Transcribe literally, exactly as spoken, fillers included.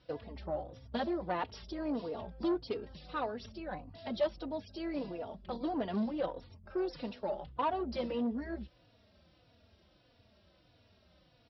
controls, leather-wrapped steering wheel, Bluetooth, power steering, adjustable steering wheel, aluminum wheels, cruise control, auto-dimming rear view.